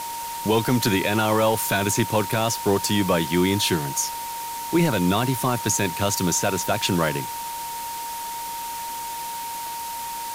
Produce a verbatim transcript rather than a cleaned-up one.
Welcome to the N R L Fantasy Podcast brought to you by U E Insurance. We have a ninety-five percent customer satisfaction rating.